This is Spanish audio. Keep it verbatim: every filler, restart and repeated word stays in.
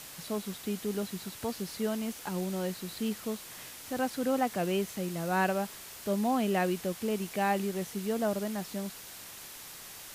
sus títulos y sus posesiones a uno de sus hijos, se rasuró la cabeza y la barba, tomó el hábito clerical y recibió la ordenación